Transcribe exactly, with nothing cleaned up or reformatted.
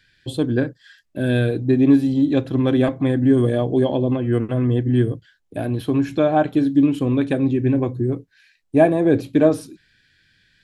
olsa bile e, dediğiniz yatırımları yapmayabiliyor veya o alana yönelmeyebiliyor. Yani sonuçta herkes günün sonunda kendi cebine bakıyor. Yani evet biraz